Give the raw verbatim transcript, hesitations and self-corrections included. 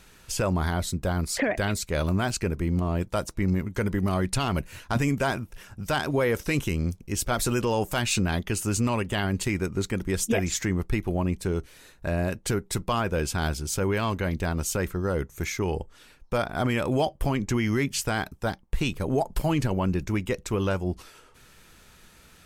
sell my house and down Correct. downscale, and that's going to be my that's been going to be my retirement. I think that that way of thinking is perhaps a little old-fashioned now, because there's not a guarantee that there's going to be a steady yes. stream of people wanting to uh, to to buy those houses. So we are going down a safer road for sure. But I mean, at what point do we reach that that peak? At what point, I wonder, do we get to a level